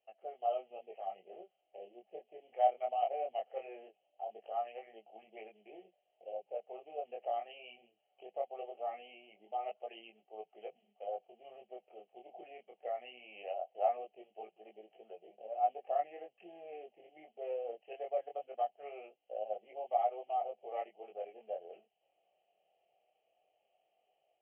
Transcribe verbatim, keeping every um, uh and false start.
மக்கள் மலர்ந்து வந்த காணிகள். யுத்தத்தின் காரணமாக மக்கள் அந்த காணிகளில் குடிபெயர்ந்து தற்பொழுது அந்த காணி கேப்பாப்புலவு காணி விமானப்படையின் பொறுப்பிலும் புதுக்குடியிருப்பு புதுக்குடியிருப்பு காணி ராணுவத்தின் பொறுப்பிலும் இருக்கின்றது. அந்த காணிகளுக்கு திரும்பி செல்ல வேண்டும் என்ற மக்கள் மிகவும் ஆர்வமாக போராடி கொண்டு வருகின்றார்கள்.